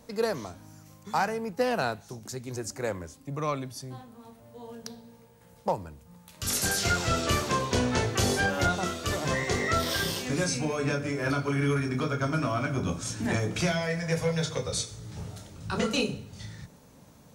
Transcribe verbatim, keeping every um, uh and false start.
την κρέμα. Άρα η μητέρα του ξεκίνησε τις κρέμες. Την πρόληψη. Επόμενο. Να σου πω γιατί, ένα πολύ γρήγορο για την κότα καμένο, ανέκδοτο. Ναι. Ε, ποια είναι η διαφορά μιας κότας? Από τι?